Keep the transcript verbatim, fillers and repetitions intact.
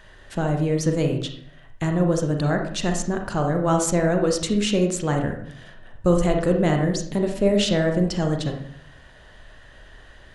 five years of age. Anna was of a dark chestnut color, while Sarah was two shades lighter. Both had good manners and a fair share of intelligence.